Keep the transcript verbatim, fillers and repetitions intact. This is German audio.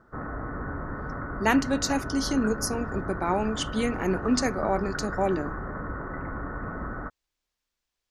Landwirtschaftliche Nutzung und Bebauung spielen eine untergeordnete Rolle.